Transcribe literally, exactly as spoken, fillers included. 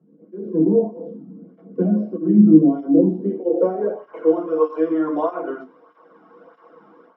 It's remote. That's the reason why most people tell you go into those in-ear monitors.